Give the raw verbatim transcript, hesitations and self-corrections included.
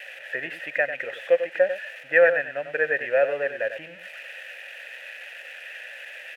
características microscópicas llevan el nombre derivado del latín